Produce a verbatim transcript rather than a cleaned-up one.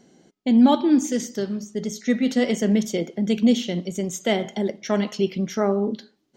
In modern systems, the distributor is omitted and ignition is instead electronically controlled.